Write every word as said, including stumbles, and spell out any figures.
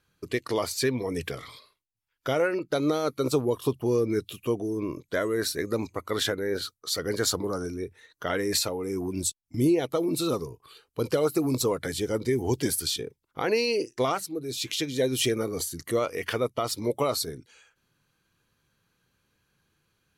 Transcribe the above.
ते क्लासचे मॉनिटर, कारण त्यांना त्यांचं वक्तृत्व नेतृत्व गुण त्यावेळेस एकदम प्रकर्षाने सगळ्यांच्या समोर आलेले, काळे सावळे उंच. मी आता उंच झालो पण त्यावेळेस ते उंच वाटायचे कारण ते होतेच तसे. आणि क्लासमध्ये शिक्षक ज्या दिवशी येणार नसतील किंवा एखादा तास मोकळा असेल